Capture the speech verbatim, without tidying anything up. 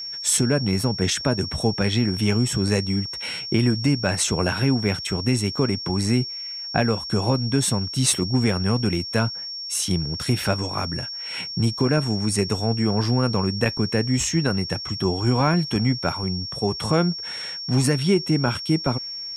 cela ne les empêche pas de propager le virus aux adultes et le débat sur la réouverture des écoles est posé alors que Ron DeSantis, le gouverneur de l'État, s'y est montré favorable. Nicolas, vous vous êtes rendu en juin dans le Dakota du Sud, un État plutôt rural tenu par une pro-Trump. Vous aviez été marqué par